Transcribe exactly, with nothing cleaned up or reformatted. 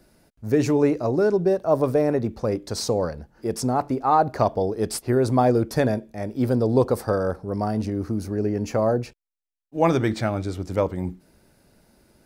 Visually, a little bit of a vanity plate to Soren. It's not The Odd Couple, it's here is my lieutenant, and even the look of her reminds you who's really in charge. One of the big challenges with developing